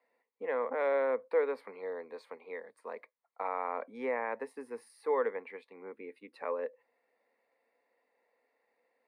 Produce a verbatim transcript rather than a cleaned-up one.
You know, uh, throw this one here and this one here. It's like, uh, yeah, this is a sort of interesting movie if you tell it